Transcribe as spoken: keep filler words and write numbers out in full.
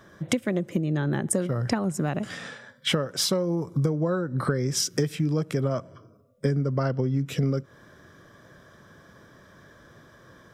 different opinion on that. So sure. Tell us about it. Sure. So the word grace, if you look it up in the Bible, you can look